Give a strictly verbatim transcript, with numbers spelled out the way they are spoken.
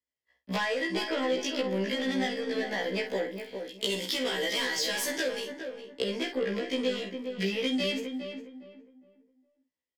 വയറിന്റെ ക്വാളിറ്റിക്ക് മുൻഗണന നൽകുന്നുവെന്ന് അറിഞ്ഞപ്പോൾ എനിക്ക് വളരെ ആശ്വാസം തോന്നി. എന്റെ കുടുംബത്തിന്റെയും വീടിന്റെയും